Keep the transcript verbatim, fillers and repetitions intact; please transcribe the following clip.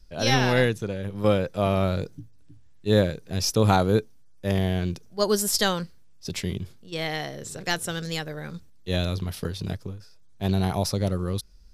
I yeah. didn't wear it today, but uh, yeah, I still have it. And what was the stone? Citrine. Yes, I've got some in the other room. Yeah, that was my first necklace. And then I also got a rose